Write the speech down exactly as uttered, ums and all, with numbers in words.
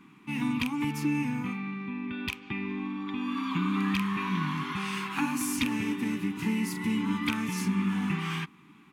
I say, baby, please be my bride tonight.